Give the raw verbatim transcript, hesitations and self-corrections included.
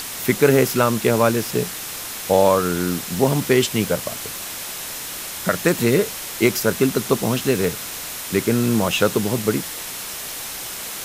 फ़िक्र है इस्लाम के हवाले से, और वो हम पेश नहीं कर पाते। करते थे, एक सर्किल तक तो पहुँच ले रहे, लेकिन माशरा तो बहुत बड़ी